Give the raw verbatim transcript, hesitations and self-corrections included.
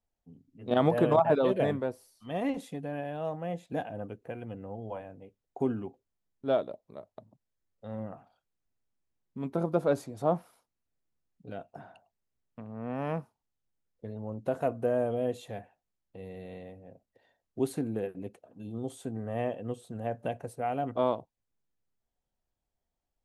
يعني ده ممكن واحد او اتنين نادرا. بس. ماشي ده، اه ماشي، لا انا بتكلم ان هو يعني كله. لا لا لا. آه. المنتخب ده في اسيا صح؟ لا. مم. المنتخب ده يا باشا آه. وصل ل- لنص النهائي، نص النهائي بتاع كأس العالم. اه.